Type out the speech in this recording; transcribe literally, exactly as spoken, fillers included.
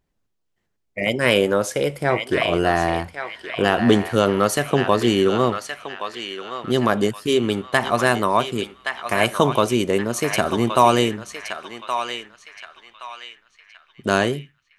Cái này nó sẽ theo Cái kiểu này nó sẽ là theo kiểu là bình là thường nó sẽ không là có bình gì đúng thường không? nó sẽ không có gì đúng không? Nhưng mà đến khi mình Nhưng tạo mà ra đến nó khi thì mình tạo cái ra không nó có thì gì đấy nó sẽ cái trở không nên có to gì đấy nó lên. sẽ trở nên to lên. Đấy.